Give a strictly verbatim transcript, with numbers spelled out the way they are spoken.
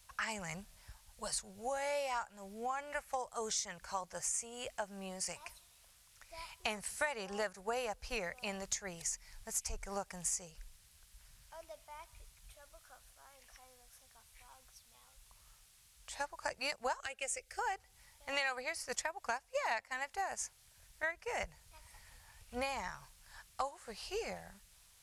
island was way out in the wonderful ocean called the Sea of Music. And Freddie lived way up here in the trees. Let's take a look and see. On the back, Troublecut Flying kind of looks like a frog's mouth. Troublecut, yeah, well, I guess it could. Yeah. And then over here's the treble clef. Yeah, it kind of does. Very good. Now, over here,